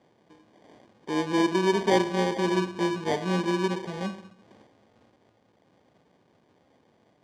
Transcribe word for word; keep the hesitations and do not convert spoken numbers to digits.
तो ये भी मेरी साइज में थोड़ी स्पेस ज़्यादा मिल रही है रखा है।